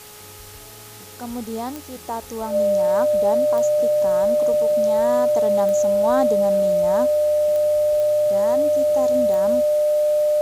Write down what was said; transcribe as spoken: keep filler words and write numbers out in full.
Kemudian kita tuang minyak dan pastikan kerupuknya terendam semua dengan minyak, dan kita rendam